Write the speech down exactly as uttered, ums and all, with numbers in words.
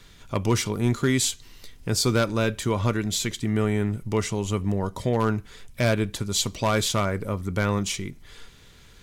a bushel increase. And so that led to one hundred sixty million bushels of more corn added to the supply side of the balance sheet.